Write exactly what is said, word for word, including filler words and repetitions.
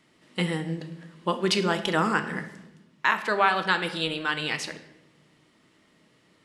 And what would you like it on? Or after a while of not making any money, I started